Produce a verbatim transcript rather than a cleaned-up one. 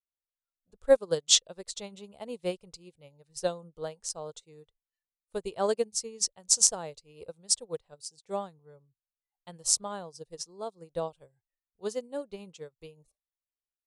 the privilege of exchanging any vacant evening of his own blank solitude for the elegancies and society of Mister Woodhouse's drawing-room, and the smiles of his lovely daughter, was in no danger of being